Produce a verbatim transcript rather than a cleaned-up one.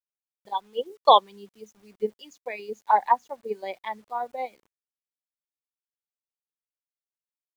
The main communities within its parishes are Astroville and Corbel.